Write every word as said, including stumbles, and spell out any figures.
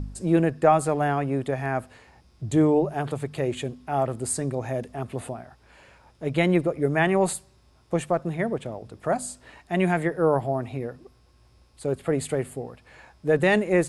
unit does allow you to have dual amplification out of the single head amplifier. Again, you've got your manual push button here, which I'll depress, and you have your error horn here. So it's pretty straightforward. There then is